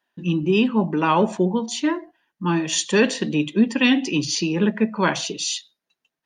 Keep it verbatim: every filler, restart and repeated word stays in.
In yndigo-blau fûgeltsje mei in sturt dy't útrint yn sierlike kwastjes.